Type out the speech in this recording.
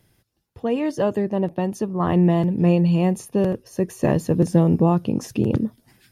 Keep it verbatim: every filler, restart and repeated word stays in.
Players other than offensive linemen may enhance the success of a zone blocking scheme.